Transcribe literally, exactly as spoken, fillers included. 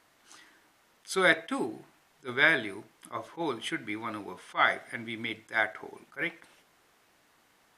So at two, the value of whole should be one over five, and we made that whole, correct?